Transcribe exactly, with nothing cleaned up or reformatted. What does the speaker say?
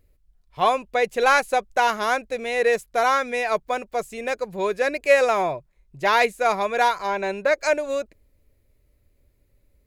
हम पछिला सप्ताहान्तमे रेस्तराँमे अपन पसिन्नक भोजन केलहुँ जाहिसँ हमरा आनन्दक अनुभूति भेल।